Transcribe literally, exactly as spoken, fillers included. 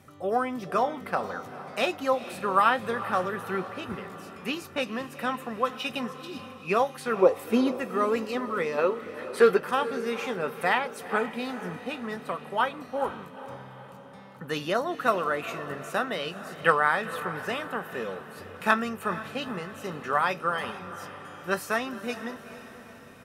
Orange gold color. Egg yolks derive their color through pigments. These pigments come from what chickens eat. Yolks are what feed the growing embryo, so the composition of fats, proteins, and pigments are quite important. The yellow coloration in some eggs derives from xanthophylls, coming from pigments in dry grains. The same pigment